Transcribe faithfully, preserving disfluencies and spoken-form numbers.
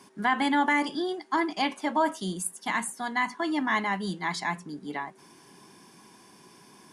و بنابراین آن ارتباطی است که از سنت‌های معنوی نشأت می‌گیرد.